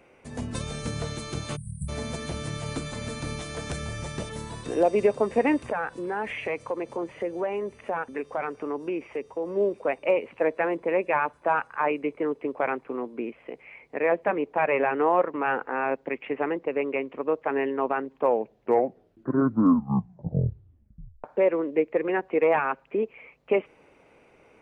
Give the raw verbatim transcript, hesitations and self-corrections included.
La videoconferenza nasce come conseguenza del quarantuno bis e comunque è strettamente legata ai detenuti in quarantuno bis. In realtà mi pare la norma eh, precisamente venga introdotta nel novantotto per un, determinati reati che